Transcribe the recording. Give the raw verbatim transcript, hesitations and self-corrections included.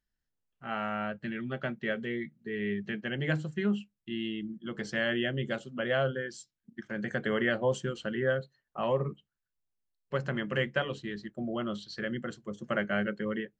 a tener una cantidad de, de, de tener mis gastos fijos y lo que sería mis gastos variables, diferentes categorías, ocios, salidas, ahorros, pues también proyectarlos y decir como, bueno, ese sería mi presupuesto para cada categoría.